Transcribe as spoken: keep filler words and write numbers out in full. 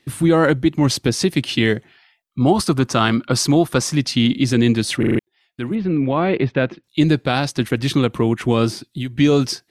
If we are a bit more specific here, most of the time, a small facility is an industry. The reason why is that in the past, the traditional approach was you build